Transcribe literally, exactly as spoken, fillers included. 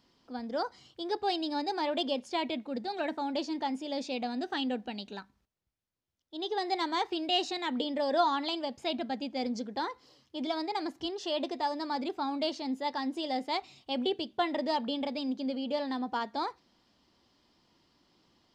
வந்துரும். இங்கே போய் நீங்கள் வந்து மறுபடியும் கெட் ஸ்டார்டட் கொடுத்து உங்களோட ஃபவுண்டேஷன் கன்சீலர் ஷேடை வந்து ஃபைண்ட் அவுட் பண்ணிக்கலாம். இன்றைக்கி வந்து நம்ம ஃபிண்டேஷன் அப்படின்ற ஒரு ஆன்லைன் வெப்சைட்டை பற்றி தெரிஞ்சுக்கிட்டோம். இதில் வந்து நம்ம ஸ்கின் ஷேடுக்கு தகுந்த மாதிரி ஃபவுண்டேஷன்ஸை கன்சீலர்ஸை எப்படி பிக் பண்ணுறது அப்படின்றத இன்றைக்கி இந்த வீடியோவில் நம்ம பார்த்தோம்.